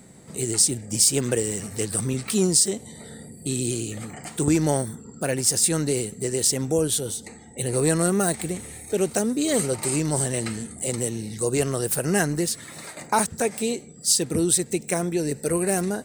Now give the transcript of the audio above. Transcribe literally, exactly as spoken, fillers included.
es decir, diciembre de, del dos mil quince, y tuvimos paralización de, de desembolsos en el gobierno de Macri, pero también lo tuvimos en el, en el gobierno de Fernández, hasta que se produce este cambio de programa